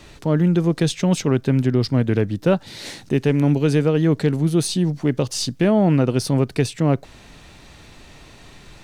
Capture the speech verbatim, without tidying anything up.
à l'une de vos questions sur le thème du logement et de l'habitat. Des thèmes nombreux et variés auxquels vous aussi vous pouvez participer en adressant votre question à